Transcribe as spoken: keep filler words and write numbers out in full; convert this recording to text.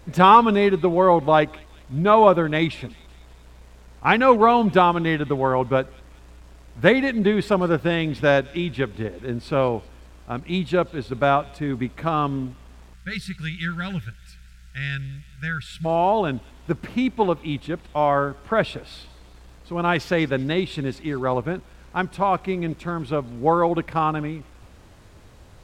dominated the world like no other nation. I know Rome dominated the world, but they didn't do some of the things that Egypt did. And so um, Egypt is about to become basically irrelevant. And they're small, and the people of Egypt are precious. So when I say the nation is irrelevant, I'm talking in terms of world economy,